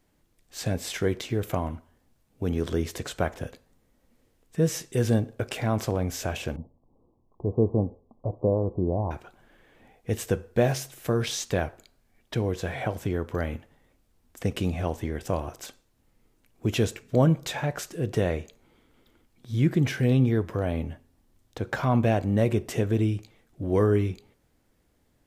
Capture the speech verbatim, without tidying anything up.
sent straight to your phone when you least expect it. This isn't a counseling session. This isn't a therapy app. It's the best first step towards a healthier brain, thinking healthier thoughts. With just one text a day, you can train your brain to combat negativity, worry,